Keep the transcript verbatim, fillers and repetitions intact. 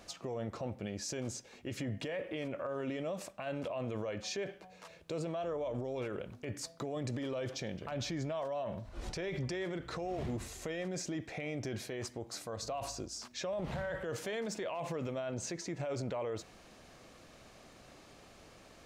growing company, since if you get in early enough and on the right ship, doesn't matter what role you're in, it's going to be life-changing. And she's not wrong. Take David Coe, who famously painted Facebook's first offices. Sean Parker famously offered the man sixty thousand dollars